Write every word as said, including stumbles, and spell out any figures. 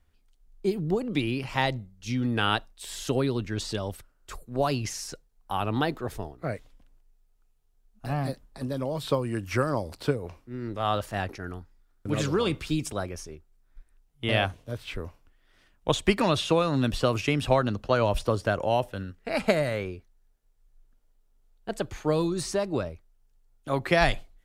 It would be had you not soiled yourself twice on a microphone. Right. And, and then also your journal, too. Mm, oh, the fat journal, Another which is really one. Pete's legacy. Yeah. yeah, that's true. Well, speaking of soiling themselves, James Harden in the playoffs does that often. Hey, that's a pros segue. Okay.